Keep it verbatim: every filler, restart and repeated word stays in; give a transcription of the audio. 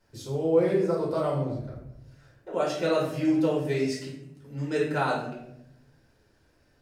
Isso, ou eles adotaram a música? Eu acho que ela viu, talvez, que no mercado